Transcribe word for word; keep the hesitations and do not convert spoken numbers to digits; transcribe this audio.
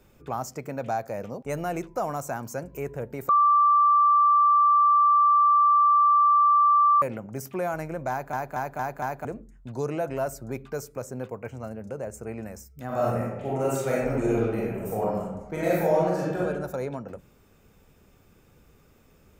പ്ലാസ്റ്റിക്കിൻ്റെ ബാക്ക് ആയിരുന്നു. എന്നാൽ ഇത്തവണ സാംസങ് എ തേർട്ടി ഡിസ്പ്ലേ ആണെങ്കിലും back ആക്കാലും guerrilla glass Victus പ്ലസിന്റെ protection തന്നിട്ടുണ്ട്. That's really nice. ഞാൻ പറഞ്ഞു കൂടുതൽ സ്ട്രെയിനും ഡ്യൂറബിലിറ്റി ഫോണിന്. പിന്നെ ഫോണിന് ചുറ്റും വരുന്ന ഫ്രെയിം ഉണ്ടല്ലോ,